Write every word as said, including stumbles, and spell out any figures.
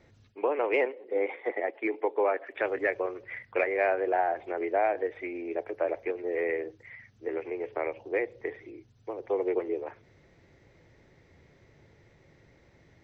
Bueno, bien, eh, aquí un poco escuchado ya con, con la llegada de las Navidades y la preparación de, de los niños para los juguetes y bueno, todo lo que conlleva.